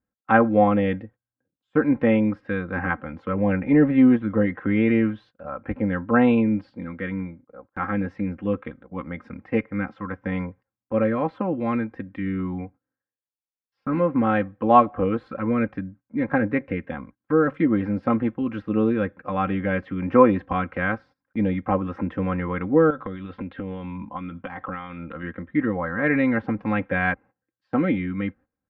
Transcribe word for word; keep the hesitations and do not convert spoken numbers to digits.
I wanted certain things to, to happen. So I wanted interviews with great creatives, uh, picking their brains, you know, getting a behind the scenes look at what makes them tick and that sort of thing. But I also wanted to do some of my blog posts. I wanted to, you know, kind of dictate them for a few reasons. Some people just literally, like a lot of you guys who enjoy these podcasts, you know, you probably listen to them on your way to work, or you listen to them on the background of your computer while you're editing or something like that. Some of you may